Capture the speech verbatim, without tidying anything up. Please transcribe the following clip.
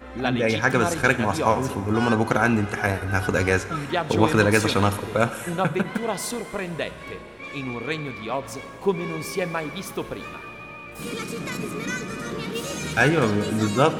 عندي اي حاجه بس خارج مع اصحابي فبقول لهم انا بكره عندي امتحان هاخد اجازه واخد الاجازه عشان اخرج بقى. Un'avventura sorprendente in un regno di Oz come non si è mai visto prima. ايوه بالظبط